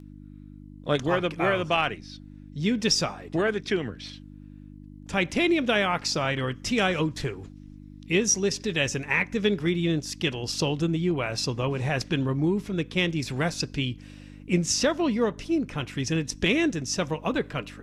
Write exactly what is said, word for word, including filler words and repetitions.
Like, where are the, where are the bodies? You decide. Where are the tumors? Titanium dioxide, or T i O two, is listed as an active ingredient in Skittles sold in the U S, although it has been removed from the candy's recipe in several European countries, and it's banned in several other countries.